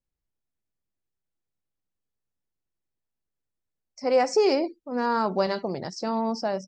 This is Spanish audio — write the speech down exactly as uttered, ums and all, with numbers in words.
Sería así, una buena combinación, ¿sabes?